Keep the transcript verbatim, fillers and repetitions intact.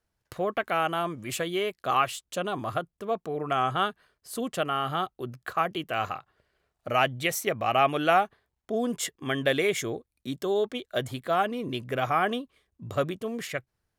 स्फोटकानां विषये काश्चन महत्त्वपूर्णाः सूचनाः उद्घाटिताः, राज्यस्य बारामुल्ला, पूञ्छ् मण्डलेषु इतोपि अधिकानि निग्रहाणि भवितुं शक्नुवन्ति।